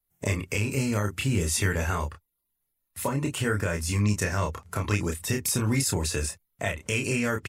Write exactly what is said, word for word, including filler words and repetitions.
and A A R P is here to help. Find the care guides you need to help, complete with tips and resources at A A R P